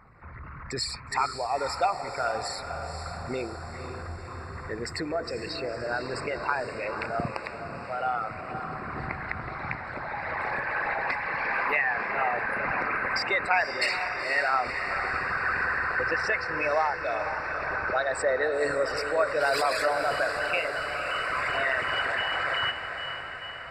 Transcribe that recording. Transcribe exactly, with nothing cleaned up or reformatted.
just talk about other stuff because, I mean, there's too much of this shit and I'm just getting tired of it, you know? But, um, yeah, um, just getting tired of it. And, um, it just sicks with me a lot, though. Like I said, it, it was a sport that I loved growing up as a kid.